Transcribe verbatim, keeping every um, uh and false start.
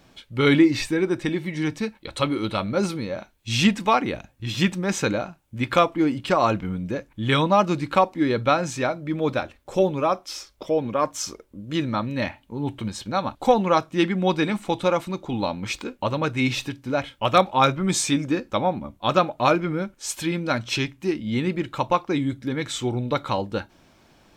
Böyle işlere de telif ücreti ya tabii ödenmez mi ya? J I D var ya, J I D mesela DiCaprio iki albümünde Leonardo DiCaprio'ya benzeyen bir model. Konrad, Konrad bilmem ne, unuttum ismini ama Konrad diye bir modelin fotoğrafını kullanmıştı. Adama değiştirdiler. Adam albümü sildi, tamam mı? Adam albümü stream'den çekti, yeni bir kapakla yüklemek zorunda kaldı.